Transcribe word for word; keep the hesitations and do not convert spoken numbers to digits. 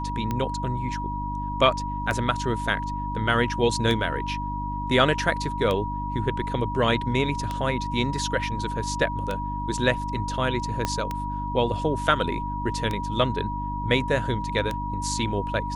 to be not unusual. But, as a matter of fact, the marriage was no marriage. The unattractive girl, who had become a bride merely to hide the indiscretions of her stepmother, was left entirely to herself, while the whole family, returning to London, made their home together in Seymour Place.